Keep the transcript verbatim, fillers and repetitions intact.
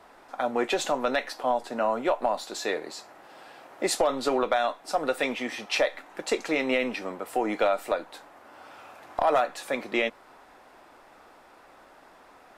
and we're just on the next part in our Yachtmaster series. This one's all about some of the things you should check, particularly in the engine room before you go afloat. I like to think of the engine